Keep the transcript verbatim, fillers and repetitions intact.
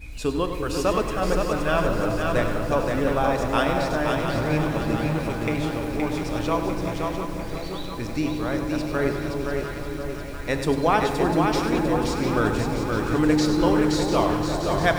to look for subatomic phenomena that can help realize Einstein's dream of the unification of forces. Are y'all with me? It's deep, right? That's crazy. That's crazy. And to watch for neutrinos emerging from an exploding star, perhaps